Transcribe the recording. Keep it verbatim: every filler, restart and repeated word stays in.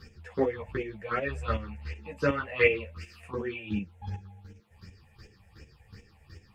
tutorial for you guys. Um, it's on a free